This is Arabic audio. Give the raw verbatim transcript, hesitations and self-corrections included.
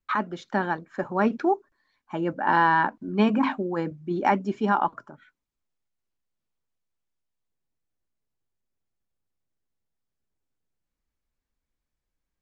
حد اشتغل في هوايته هيبقى ناجح وبيأدي فيها اكتر.